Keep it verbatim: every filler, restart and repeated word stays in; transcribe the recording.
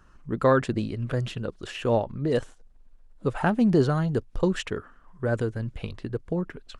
regard to the invention of the Shaw myth of having designed a poster rather than painted a portrait.